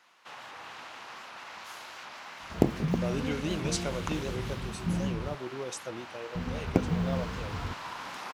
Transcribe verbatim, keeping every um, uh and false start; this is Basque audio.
Badirudi neska bati debekatu zitzaiola burua estalita egotea ikasgela batean.